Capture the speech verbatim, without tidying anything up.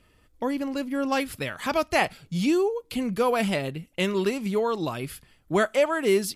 or even live your life there. How about that? You can go ahead and live your life wherever it is